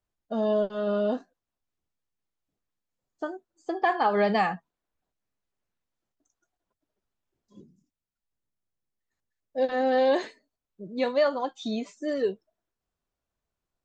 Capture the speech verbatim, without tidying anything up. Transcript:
呃，圣圣诞老人啊，呃，有没有什么提示？